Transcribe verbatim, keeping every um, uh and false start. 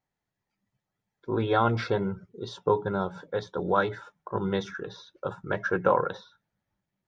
Leontion is spoken of as the wife or mistress of Metrodorus.